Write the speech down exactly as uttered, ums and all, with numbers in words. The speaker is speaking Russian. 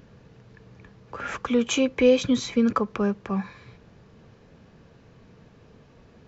включи песню свинка пеппа